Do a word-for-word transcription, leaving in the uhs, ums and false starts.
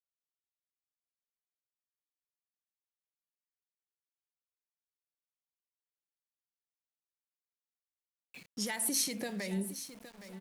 Já assisti também. Já assisti também.